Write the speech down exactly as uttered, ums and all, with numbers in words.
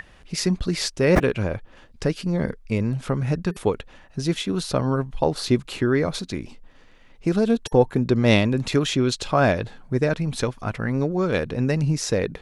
He simply stared at her, taking her in from head to foot as if she was some repulsive curiosity. He let her talk and demand until she was tired, without himself uttering a word, and then he said,